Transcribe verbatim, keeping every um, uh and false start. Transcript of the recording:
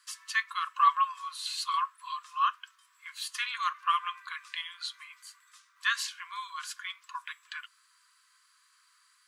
check your problem was solved or not. If still your problem continues means just remove your screen protector.